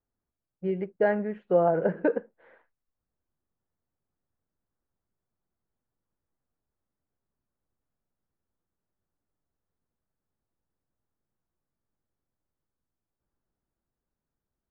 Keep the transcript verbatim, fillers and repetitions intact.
Birlikten güç doğar.